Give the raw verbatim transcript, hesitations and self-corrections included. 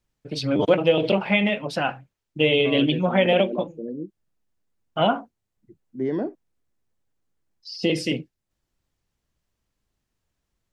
que se me ocurre de otro género, o sea, de- del Oye, mismo género. co- recomendación. ¿Ah? Dime. Sí, sí.